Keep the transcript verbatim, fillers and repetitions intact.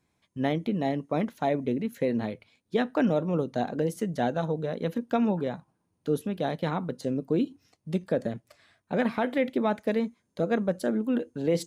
Ninety nine point five degree Fahrenheit, ये आपका normal होता है। अगर इससे ज़्यादा हो गया या फिर कम हो गया तो उसमें क्या है कि हाँ बच्चे में कोई दिक्कत है। अगर हार्ट रेट की बात करें तो अगर बच्चा बिल्कुल रेस्ट